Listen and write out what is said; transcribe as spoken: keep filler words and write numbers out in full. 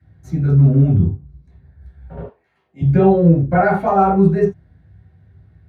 conhecidas no mundo. Então, para falarmos desse